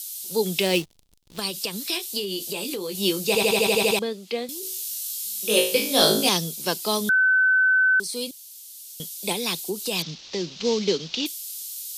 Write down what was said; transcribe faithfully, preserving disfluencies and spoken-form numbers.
vùng trời và chẳng khác gì dải lụa dịu dàng mơn trớn, đẹp đến ngỡ ngàng. Và con xuyến đã là của chàng từ vô lượng kiếp.